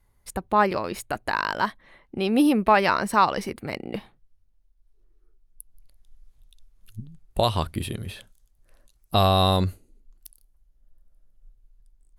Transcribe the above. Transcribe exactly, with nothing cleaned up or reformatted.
sitä pajoista täällä, niin mihin pajaan sä olisit mennyt? Paha kysymys. Uh,